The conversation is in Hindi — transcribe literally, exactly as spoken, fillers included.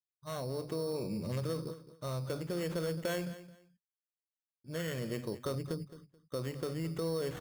हाँ वो तो मतलब कभी कभी ऐसा लगता है। नहीं नहीं नहीं, देखो कभी कभी कभी कभी तो